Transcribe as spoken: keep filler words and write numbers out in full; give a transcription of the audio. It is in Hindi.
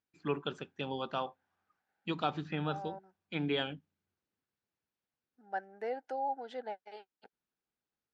एक्सप्लोर कर सकते हैं वो बताओ, जो काफ़ी फ़ेमस हो अ, इंडिया में? मंदिर तो मुझे नहीं